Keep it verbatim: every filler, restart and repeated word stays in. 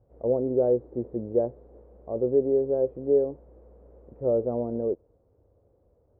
I want you guys to suggest other videos that I should do, because I want to know what